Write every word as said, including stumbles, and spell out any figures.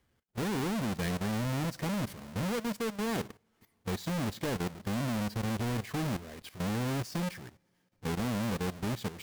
Where were these angry Indians coming from, and what was their gripe? They soon discovered that the Indians had enjoyed treaty rights for nearly a century. They learned that as resources